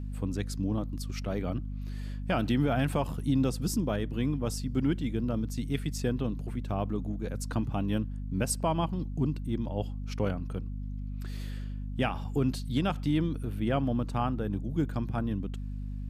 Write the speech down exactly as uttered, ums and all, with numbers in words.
von sechs Monaten zu steigern. Ja, indem wir einfach ihnen das Wissen beibringen, was sie benötigen, damit sie effiziente und profitable Google Ads-Kampagnen messbar machen und eben auch steuern können. Ja, und je nachdem, wer momentan deine Google-Kampagnen betreibt,